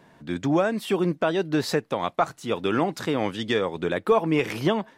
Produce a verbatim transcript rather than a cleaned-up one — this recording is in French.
de douane sur une période de sept ans à partir de l'entrée en vigueur de l'accord, mais rien